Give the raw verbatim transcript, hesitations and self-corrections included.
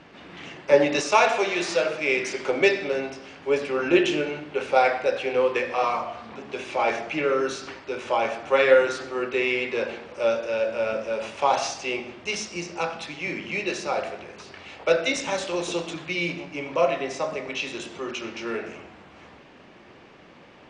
And you decide for yourself here, it's a commitment with religion, the fact that, you know, there are the five pillars, the five prayers per day, the uh, uh, uh, fasting. This is up to you. You decide for this. But this has also to be embodied in something which is a spiritual journey.